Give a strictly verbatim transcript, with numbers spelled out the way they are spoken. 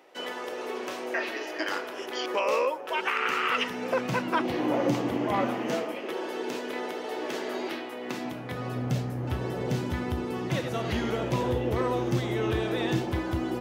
It's a beautiful world we live in.